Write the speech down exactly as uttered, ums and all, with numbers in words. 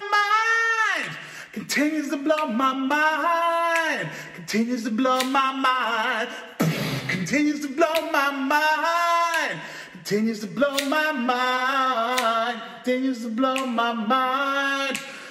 mind, continues to blow my mind, continues to blow my mind, continues to blow my mind, continues to blow my mind, continues to blow my mind.